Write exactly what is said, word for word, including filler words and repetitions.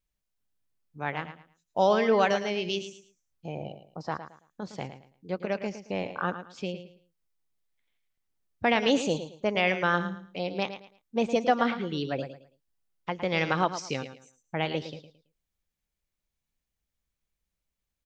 ¿verdad? O un lugar donde vivís, eh, o sea, no sé, yo creo que es que, ah, sí, para mí sí, tener más, eh, me, me siento más libre al tener más opciones para elegir.